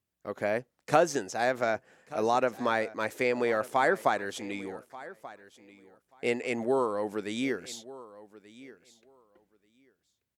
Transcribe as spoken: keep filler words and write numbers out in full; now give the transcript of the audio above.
Okay. Cousins. I have a, a lot of my, my family are firefighters in New York. And, and were over the years.